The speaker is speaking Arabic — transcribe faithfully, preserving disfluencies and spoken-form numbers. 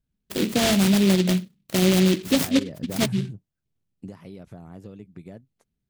ايه سبب عمل لك ده؟ يعني في دي حاجات حقيقة ده كتير. دي حقيقة فعلا، عايز اقولك بجد.